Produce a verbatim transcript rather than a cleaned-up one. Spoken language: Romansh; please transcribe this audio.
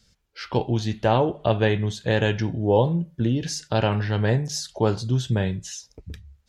Sco usitau havein nus era giu uonn plirs arranschaments quels dus meins.